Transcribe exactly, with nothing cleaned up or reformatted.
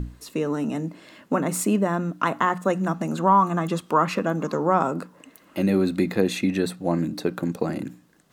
feeling. And when I see them, I act like nothing's wrong and I just brush it under the rug. And it was because she just wanted to complain.